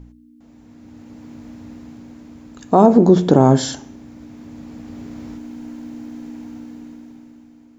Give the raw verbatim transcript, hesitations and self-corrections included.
август раш